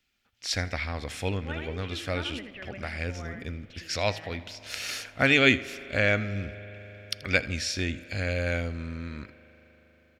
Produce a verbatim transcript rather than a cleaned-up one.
centre halves are full in a minute ago. Now this fella's just putting their heads in, in exhaust pipes. Anyway, um, let me see. Um,